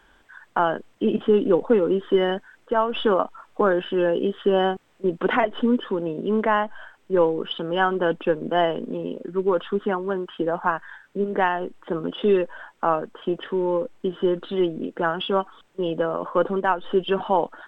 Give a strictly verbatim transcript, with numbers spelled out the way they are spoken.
呃一些有会有一些交涉，或者是一些你不太清楚你应该有什么样的准备，你如果出现问题的话应该怎么去呃提出一些质疑。比方说你的合同到期之后，